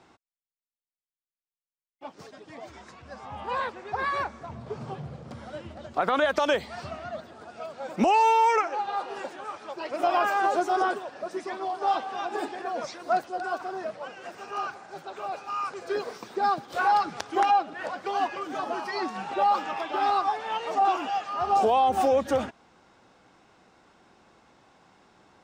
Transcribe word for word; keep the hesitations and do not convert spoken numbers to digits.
Attendez, attendez. Moule. Trois en faute.